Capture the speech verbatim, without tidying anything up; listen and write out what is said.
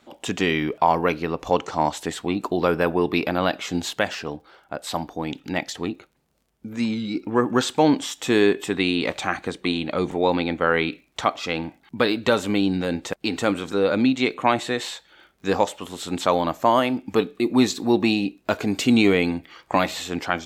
to do our regular podcast this week, although there will be an election special at some point next week. The re- response to, to the attack has been overwhelming and very touching, but it does mean that in terms of the immediate crisis, the hospitals and so on are fine, but it was will be a continuing crisis and tragedy